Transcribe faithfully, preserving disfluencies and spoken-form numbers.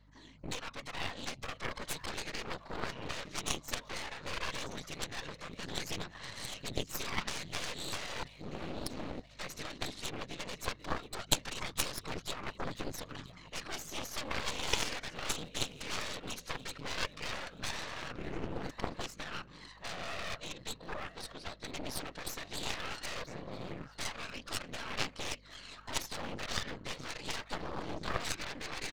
Nella Petrelli, tra poco ci collegheremo con Venezia per avere le ultime dall'ottantaduesima edizione del Festival del Film di Venezia, appunto, e prima ci ascoltiamo appunto insomma. E questi sono i mister Big Mac con questa il Big World, scusatemi, mi sono persa via, per ricordare che questo è un grande variato mondo, una grande varietà